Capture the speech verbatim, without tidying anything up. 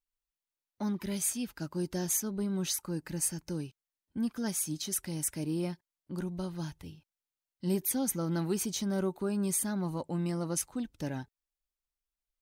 Он красив какой-то особой мужской красотой, не классической, а скорее грубоватой. Лицо словно высечено рукой не самого умелого скульптора,